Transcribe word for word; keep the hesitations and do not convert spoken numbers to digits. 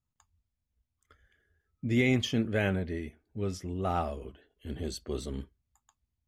The ancient vanity was loud in his bosom.